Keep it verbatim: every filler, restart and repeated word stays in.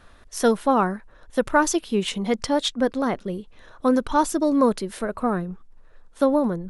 So far, the prosecution had touched but lightly on the possible motive for a crime. The woman,